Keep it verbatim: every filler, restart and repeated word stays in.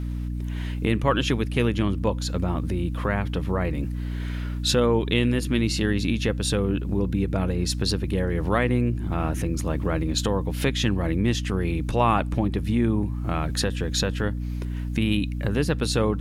in partnership with Kaylee Jones Books about the craft of writing. So in this miniseries, each episode will be about a specific area of writing, uh, things like writing historical fiction, writing mystery, plot, point of view, uh, et cetera, et cetera. The uh, this episode